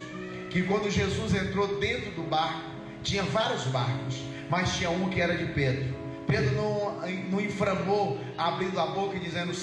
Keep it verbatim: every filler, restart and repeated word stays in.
que quando Jesus entrou dentro do barco, tinha vários barcos, mas tinha um que era de Pedro. Pedro não, não inframou, abrindo a boca e dizendo: